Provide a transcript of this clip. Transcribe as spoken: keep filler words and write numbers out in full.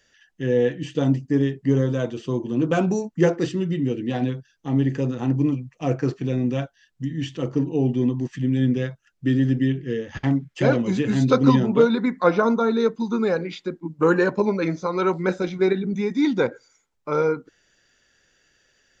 e, üstlendikleri görevler de sorgulanıyor. Ben bu yaklaşımı bilmiyordum. Yani Amerika'da hani bunun arka planında bir üst akıl olduğunu, bu filmlerin de belirli bir e, hem kar amacı hem de bunun yanında. Bu böyle bir ajandayla yapıldığını, yani işte böyle yapalım da insanlara bu mesajı verelim diye değil de e,